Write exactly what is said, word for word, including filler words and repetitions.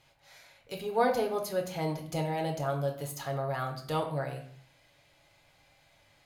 If you weren't able to attend Dinner and a Download this time around, don't worry.